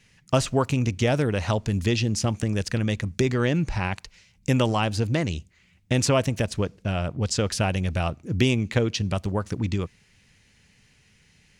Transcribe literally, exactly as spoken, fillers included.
us working together to help envision something that's going to make a bigger impact in the lives of many. And so I think that's what uh, what's so exciting about being a coach and about the work that we do.